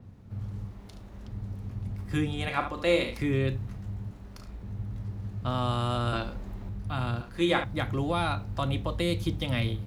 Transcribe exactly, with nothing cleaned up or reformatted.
คืออย่างนี้นะครับโปเต้คือเอ่อเอ่อคืออยากอยากรู้ว่าตอนนี้โปเต้คิดยังไง